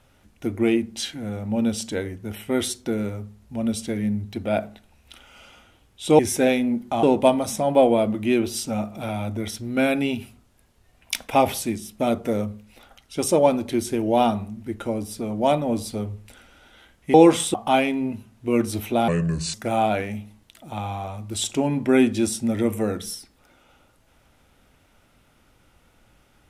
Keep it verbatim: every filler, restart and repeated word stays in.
the great uh, monastery, the first uh, monastery in Tibet. So he's saying, uh, so Padmasambhava gives, uh, uh, there's many prophecies, but uh, just I wanted to say one, because uh, one was, uh, he also iron birds fly in the sky, uh, the stone bridges in the rivers.